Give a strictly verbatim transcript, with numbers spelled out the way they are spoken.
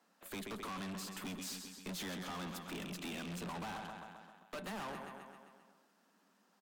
Facebook comments, tweets, Instagram comments, P Ms, D Ms, and all that. But now,